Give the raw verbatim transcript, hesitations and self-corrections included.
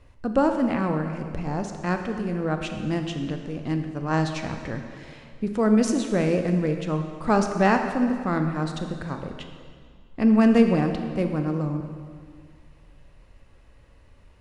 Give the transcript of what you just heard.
Above an hour had passed after the interruption mentioned at the end of the last chapter, before Missus Ray and Rachel crossed back from the farmhouse to the cottage, and when they went, they went alone.